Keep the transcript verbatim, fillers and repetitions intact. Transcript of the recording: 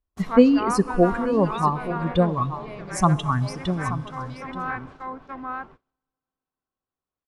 The fee is a quarter or half of a dollar, sometimes a dollar.